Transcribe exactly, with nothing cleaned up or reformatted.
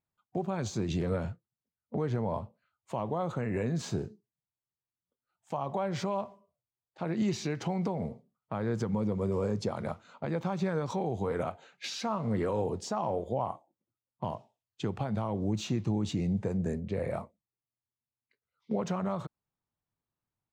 不判死刑啊？为什么？法官很仁慈。法官说他是一时冲动啊，就怎么怎么怎么讲的，而且他现在后悔了，尚有造化啊，就判他无期徒刑等等这样。我常常很